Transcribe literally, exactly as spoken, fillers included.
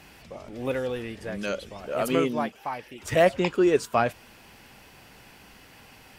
spot. Literally the exact no, same spot. It's I mean, moved like five feet. Technically, it's five.